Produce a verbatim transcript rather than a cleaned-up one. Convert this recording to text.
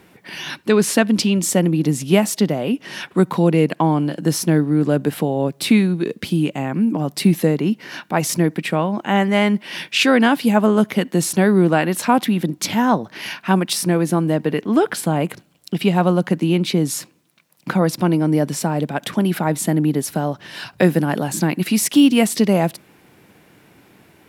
There was seventeen centimetres yesterday recorded on the Snow Ruler before two p.m, well, two thirty by Snow Patrol. And then, sure enough, you have a look at the Snow Ruler, and it's hard to even tell how much snow is on there, but it looks like, if you have a look at the inches corresponding on the other side, about twenty-five centimetres fell overnight last night. And if you skied yesterday after